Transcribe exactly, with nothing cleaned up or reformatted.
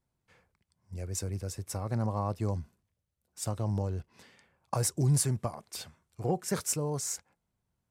Ja, wie soll ich das jetzt sagen am Radio? Sag einmal, als Unsympath, rücksichtslos,